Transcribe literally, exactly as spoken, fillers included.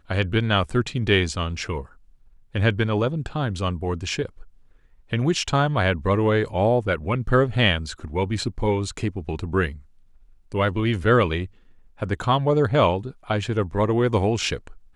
I had been now thirteen days on shore, and had been eleven times on board the ship, in which time I had brought away all that one pair of hands could well be supposed capable to bring, though I believe verily, had the calm weather held, I should have brought away the whole ship.